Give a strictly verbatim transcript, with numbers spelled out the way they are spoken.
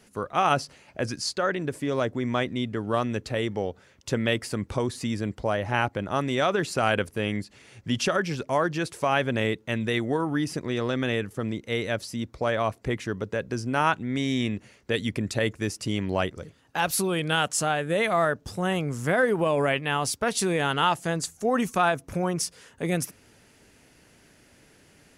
for us, as it's starting to feel like we might need to run the table to make some postseason play happen. On the other side of things, the Chargers are just five and eight, and they were recently eliminated from the A F C playoff picture, but that does not mean that you can take this team lightly. Absolutely not, Cy. They are playing very well right now, especially on offense. forty-five points against